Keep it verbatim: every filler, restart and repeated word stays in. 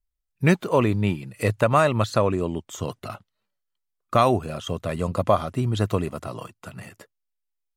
Nyt oli niin, että maailmassa oli ollut sota. Kauhea sota, jonka pahat ihmiset olivat aloittaneet.